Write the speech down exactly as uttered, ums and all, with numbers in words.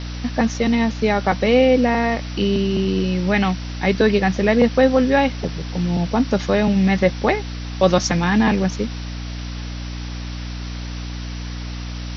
canciones así a capela y bueno, ahí tuve que cancelar y después volvió a este, pues como ¿cuánto fue? ¿Un mes después? ¿O dos semanas? Algo así.